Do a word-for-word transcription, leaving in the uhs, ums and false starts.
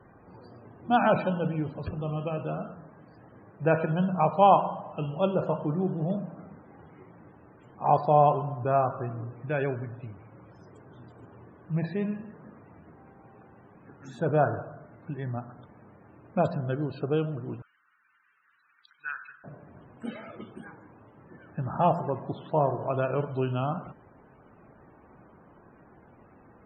ما عاش النبي صلى الله عليه وسلم بعدها، لكن من عطاء المؤلف قلوبهم عطاء باق إلى يوم الدين، مثل السبايا في الإماء، مات النبي والسبايا موجودة، لكن إن حافظ الكفار على عرضنا